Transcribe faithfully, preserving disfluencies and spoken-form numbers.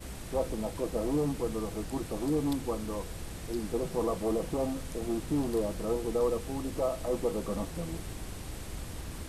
se hacen las cosas bien, cuando los recursos vienen, cuando el interés por la población es visible a través de la obra pública, hay que reconocerlo.